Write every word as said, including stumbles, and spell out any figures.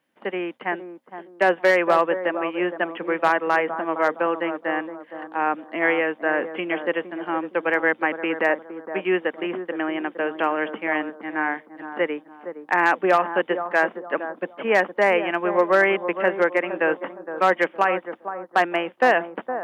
city tends, does very well with them. We use them to revitalize some of our buildings and um, areas, uh, senior citizen homes or whatever it might be, that we use at least a million of those dollars here in, in our in city. Uh, we also discussed uh, with T S A, you know, we were worried because we were getting those larger flights by May fifth.